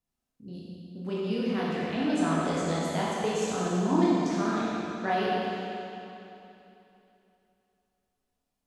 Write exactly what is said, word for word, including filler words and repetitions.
y- when you had your Amazon business, that's based on a moment in time, right?